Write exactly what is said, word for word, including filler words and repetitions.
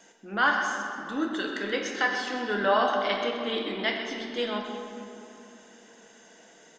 Marx doute que l'extraction de l'or ait été une activité rentable.